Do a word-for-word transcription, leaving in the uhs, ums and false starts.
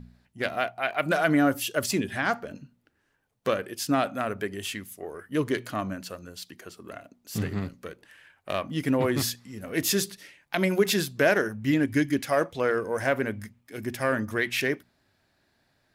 Yeah, I, I've not, I mean, I've, I've seen it happen, but it's not not a big issue for. You'll get comments on this because of that statement, mm-hmm. but um, you can always, you know, it's just. I mean, which is better, being a good guitar player or having a, a guitar in great shape?